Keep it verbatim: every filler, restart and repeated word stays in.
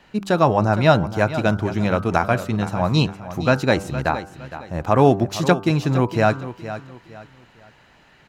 세입자가 원하면 계약기간 도중에라도 나갈 수 있는 상황이 두 가지가 있습니다. 바로 묵시적 갱신으로 계약